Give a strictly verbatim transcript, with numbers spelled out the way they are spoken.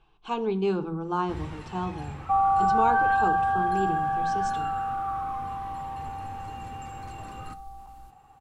Henry knew of a reliable hotel there, and Margaret hoped for a meeting with her sister.